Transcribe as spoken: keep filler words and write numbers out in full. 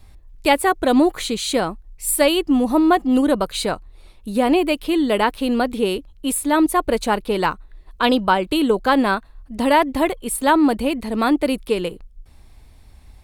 त्याचा प्रमुख शिष्य सईद मुहंमद नूरबक्ष ह्याने देखील लडाखींमध्ये इस्लामचा प्रचार केला आणि बाल्टी लोकांना धडाडधड इस्लाममध्ये धर्मांतरित केले.